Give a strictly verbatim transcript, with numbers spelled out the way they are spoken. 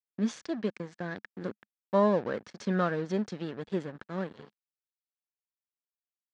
Mister Bickersdyke looked forward to tomorrow's interview with his employee.